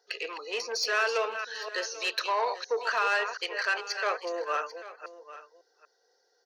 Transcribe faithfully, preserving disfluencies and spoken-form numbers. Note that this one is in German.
im Riesenslalom des Vitran-Pokals in Kranjska Gora.